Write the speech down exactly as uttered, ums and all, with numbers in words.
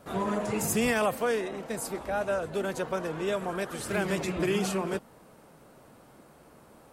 Sim, ela foi intensificada durante a pandemia, um momento extremamente triste, um momento